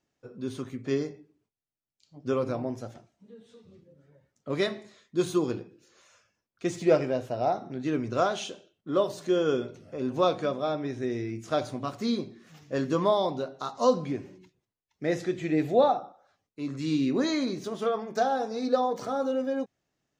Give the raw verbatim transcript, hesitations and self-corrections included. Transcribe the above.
de s'occuper de l'enterrement de sa femme. Ok? De Sourel. Qu'est-ce qui lui est arrivé à Sarah? Nous dit le Midrash. Lorsque elle voit qu'Abraham et Yitzhak sont partis, elle demande à Og, mais est-ce que tu les vois? Et il dit, oui, ils sont sur la montagne et il est en train de lever le